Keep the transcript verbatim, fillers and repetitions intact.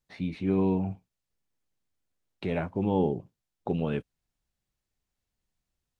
ejercicio que era como, como de